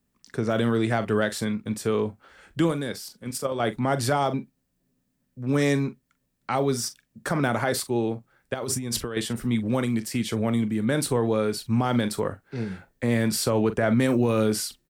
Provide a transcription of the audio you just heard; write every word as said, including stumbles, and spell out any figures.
because I didn't really have direction until doing this. And so like my job when I was coming out of high school, that was the inspiration for me wanting to teach or wanting to be a mentor was my mentor. Mm. And so what that meant was